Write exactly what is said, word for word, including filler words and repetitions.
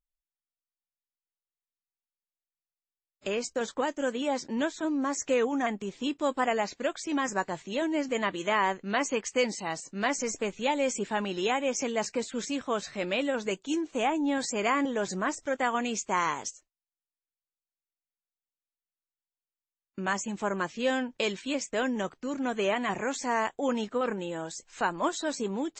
Estos cuatro días no son más que un anticipo para las próximas vacaciones de Navidad, más extensas, más especiales y familiares en las que sus hijos gemelos de quince años serán los más protagonistas. Más información, el fiestón nocturno de Ana Rosa, unicornios, famosos y mucho